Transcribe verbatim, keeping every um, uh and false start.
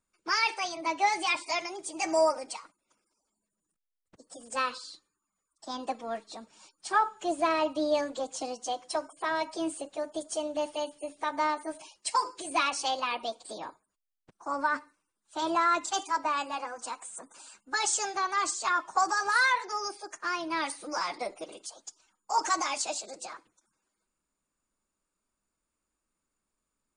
Mart ayında gözyaşlarının içinde boğulacağım. İkizler, kendi burcum. Çok güzel bir yıl geçirecek. Çok sakin, sükut içinde, sessiz, sadasız, çok güzel şeyler bekliyor. Kova, felaket haberler alacaksın. Başından aşağı kovalar dolusu kaynar sular dökülecek. O kadar şaşıracağım.